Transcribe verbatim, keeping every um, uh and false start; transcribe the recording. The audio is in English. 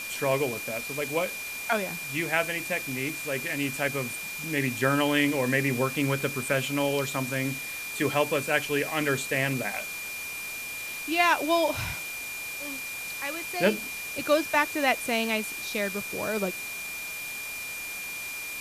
struggle with that. So like what, oh yeah. Do you have any techniques, like any type of maybe journaling or maybe working with a professional or something to help us actually understand that? Yeah, well, I would say yep. It goes back to that saying I shared before, like